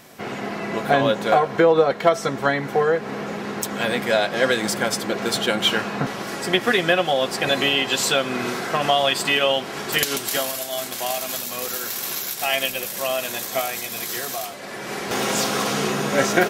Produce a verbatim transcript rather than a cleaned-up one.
We'll call and it. Uh, I'll build a custom frame for it. I think uh, everything's custom at this juncture. It's gonna be pretty minimal. It's gonna be just some chromoly steel tubes going along the bottom of the motor, tying into the front, and then tying into the gearbox.